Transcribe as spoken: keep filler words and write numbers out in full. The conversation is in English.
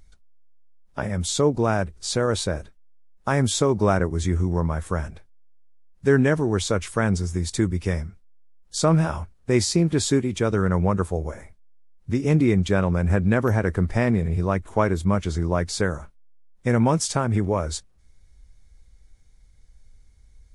I am so glad, Sarah said. I am so glad it was you who were my friend. There never were such friends as these two became. Somehow, they seemed to suit each other in a wonderful way. The Indian gentleman had never had a companion he liked quite as much as he liked Sarah. In a month's time he was,